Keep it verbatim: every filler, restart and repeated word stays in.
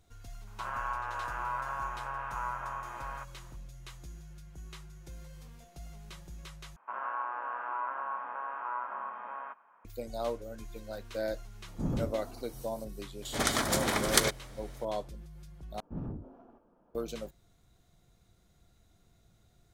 Anything out or anything like that. Whenever I clicked on them, they just right, no problem. Now, version of